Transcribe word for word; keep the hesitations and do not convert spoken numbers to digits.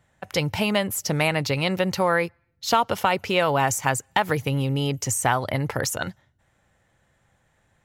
accepting payments to managing inventory, Shopify P O S has everything you need to sell in person.